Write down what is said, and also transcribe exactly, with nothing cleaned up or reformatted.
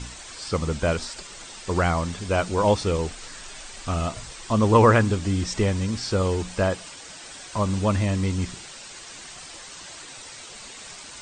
some of the best around that were also uh, on the lower end of the standings. So that on one hand made me